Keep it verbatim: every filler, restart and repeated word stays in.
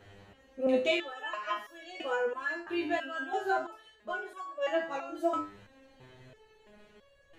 त्यही भएर आफूले घरमा प्रिपेयर गर्नुहोस् अब गर्नु सक्नु भएन फलाउनु सक्नु